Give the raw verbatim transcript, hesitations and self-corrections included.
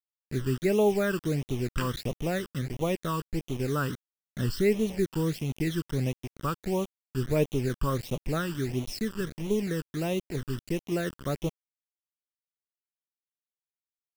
is the yellow wire going to the power supply and the white output to the light. I say this because in case you connect it backward, the white to the power supply, you will see the blue L E D light of the jet light button